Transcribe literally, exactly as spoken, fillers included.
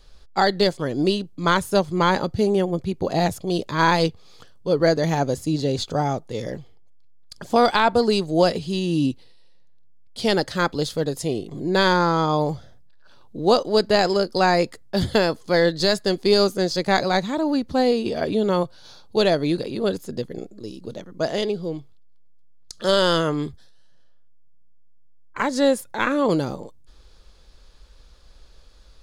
are different. Me, myself, my opinion, when people ask me, I would rather have a C J Stroud there. For, I believe, what he can accomplish for the team. Now, what would that look like for Justin Fields in Chicago? Like, how do we play, uh, you know, whatever. You got, you it's a different league, whatever. But anywho, um, I just, I don't know.